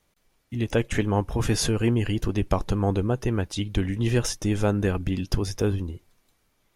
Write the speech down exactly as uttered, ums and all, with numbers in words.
Il est actuellement professeur émérite au département de mathématiques de l'université Vanderbilt aux États-Unis.